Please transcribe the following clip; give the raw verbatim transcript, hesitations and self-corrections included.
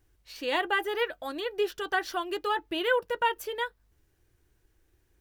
Share বাজারের অনির্দিষ্টতার সঙ্গে তো আর পেরে উঠতে পারছি না!